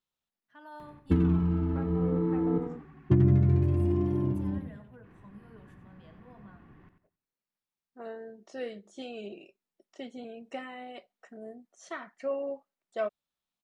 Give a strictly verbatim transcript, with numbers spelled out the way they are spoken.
Hello，你好。最近跟家人或者朋友有什么联络吗？嗯，最近最近应该可能下周。